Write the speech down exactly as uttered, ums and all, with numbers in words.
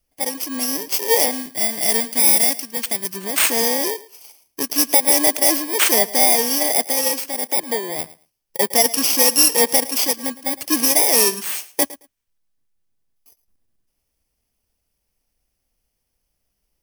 aparentemente era um cara que gostava de você e que estava indo atrás de você. Até aí, até aí a história tá boa. Eu quero que chegue, eu quero que chegue no ponto que vira ex.